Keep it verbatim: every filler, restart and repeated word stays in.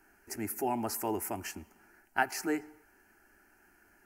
to me, form must follow function. Actually,